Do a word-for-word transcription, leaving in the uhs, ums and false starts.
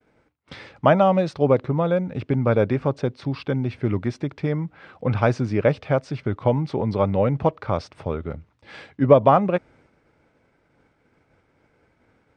Mein Name ist Robert Kümmerlen, ich bin bei der D V Z zuständig für Logistikthemen und heiße Sie recht herzlich willkommen zu unserer neuen Podcast-Folge. Über Bahnbrechende